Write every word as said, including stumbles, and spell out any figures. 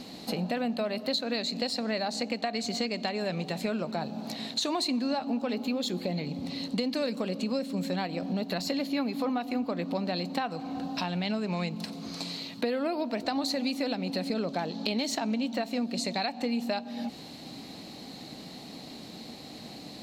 Interventores, tesoreros y tesoreras, secretarios y secretarios de Administración local. Somos sin duda un colectivo sui generis dentro del colectivo de funcionarios. Nuestra selección y formación corresponde al Estado, al menos de momento. Pero luego prestamos servicio en la Administración local, en esa Administración que se caracteriza